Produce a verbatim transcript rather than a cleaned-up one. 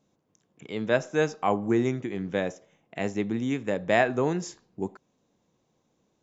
investors are willing to invest as they believe that bad loans will